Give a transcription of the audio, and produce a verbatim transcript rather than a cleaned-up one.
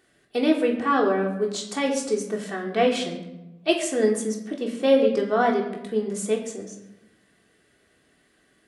In every power of which taste is the foundation, excellence is pretty fairly divided between the sexes.